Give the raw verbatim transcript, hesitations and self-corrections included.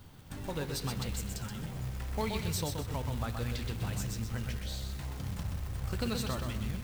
although this might take some time. Or you can solve the problem by going to Devices and Printers. Click on the Start menu,